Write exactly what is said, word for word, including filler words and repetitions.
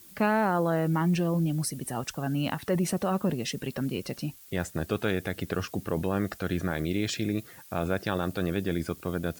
ale manžel nemusí byť zaočkovaný a vtedy sa to ako rieši pri tom dieťati? Jasné, toto je taký trošku problém, ktorý sme aj my riešili a zatiaľ nám to nevedeli zodpovedať